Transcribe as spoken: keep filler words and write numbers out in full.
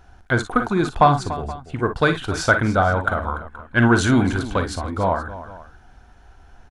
As quickly as possible, he replaced the second dial cover and resumed his place on guard.